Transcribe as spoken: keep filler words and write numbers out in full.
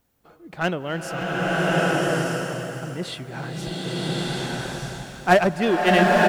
kind of learned something. I miss you guys. I, I do, and it,